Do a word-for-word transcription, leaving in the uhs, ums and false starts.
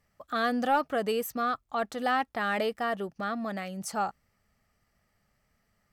आन्ध्र प्रदेशमा अट्ला टाढेका रूपमा मनाइन्छ।